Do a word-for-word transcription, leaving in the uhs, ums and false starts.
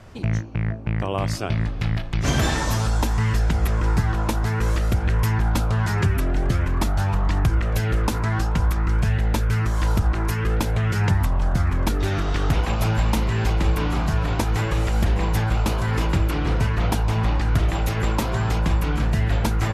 Nincs. Találszány.